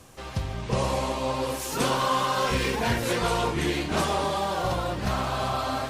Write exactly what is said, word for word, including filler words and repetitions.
Bosna i Hercegovina,